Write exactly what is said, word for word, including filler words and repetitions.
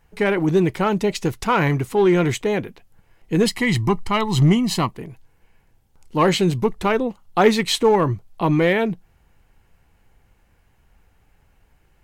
Look at it within the context of time to fully understand it. In this case, book titles mean something. Larson's book title, Isaac Storm, A Man